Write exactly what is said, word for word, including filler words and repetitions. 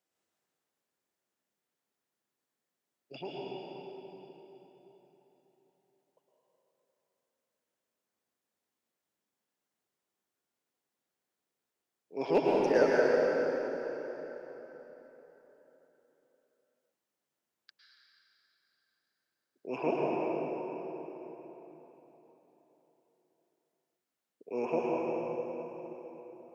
Mhm. Mhm. Yep. Mhm. Mhm.